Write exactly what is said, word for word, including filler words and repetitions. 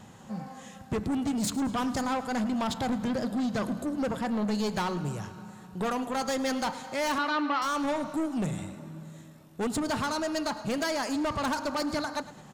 पेपुन दिन स्कूल बान चलाव कना हनी मास्टर दड़ अगुईदा उकू में बखा नोडे गे दाल मेया गरम करा दई मेंदा ए हाराम बा आम हो उकू में उन समय दा हाराम में मेंदा हेंदा या इन मा पढ़ा तो बान चला